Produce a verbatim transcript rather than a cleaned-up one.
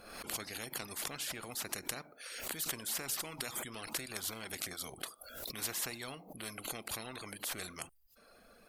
progrès quand nous franchirons cette étape, puisque nous cesserons d'argumenter les uns avec les autres. Nous essayons de nous comprendre mutuellement.